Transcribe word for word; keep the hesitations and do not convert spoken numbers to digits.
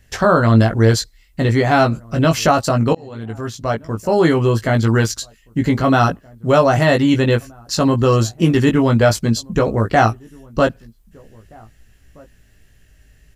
turn on that risk. And if you have enough shots on goal and a diversified portfolio of those kinds of risks, you can come out well ahead, even if some of those individual investments don't work out. But